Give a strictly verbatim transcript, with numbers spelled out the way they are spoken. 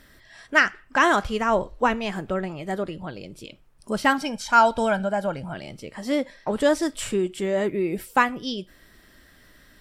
那刚刚有提到我外面很多人也在做灵魂连结，我相信超多人都在做灵魂连结，可是我觉得是取决于翻译。